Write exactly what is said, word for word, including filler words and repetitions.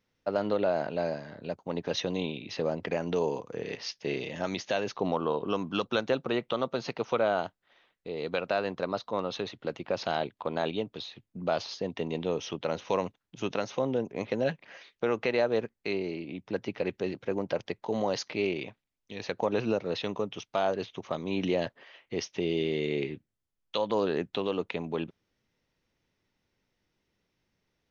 va dando la, la, la comunicación y se van creando este, amistades como lo, lo, lo plantea el proyecto. No pensé que fuera eh, verdad, entre más conoces y platicas al- con alguien, pues vas entendiendo su transform, su trasfondo en, en general. Pero quería ver eh, y platicar y pe- preguntarte cómo es que, o sea, cuál es la relación con tus padres, tu familia, este, todo, eh, todo lo que envuelve